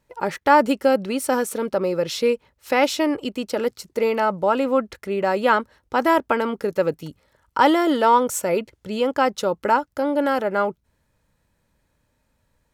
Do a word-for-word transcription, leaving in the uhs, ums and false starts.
अष्टाधिक द्विसहस्रं तमे वर्षे फैशन इति चलच्चित्रेण बालिवुड् क्रीडायां पदार्पणं कृतवती, अल लांग सैड् प्रियङ्का चोपड़ा, कङ्गना रनौट् ।